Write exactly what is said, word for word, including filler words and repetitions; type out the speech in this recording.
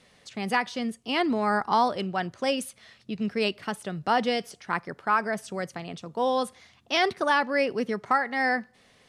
transactions, and more, all in one place. You can create custom budgets, track your progress towards financial goals, and collaborate with your partner